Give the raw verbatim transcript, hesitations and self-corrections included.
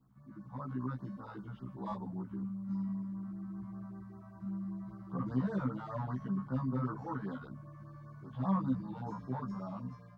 you can hardly recognize this as lava would you? From the air now we can become better oriented. The town in the lower foreground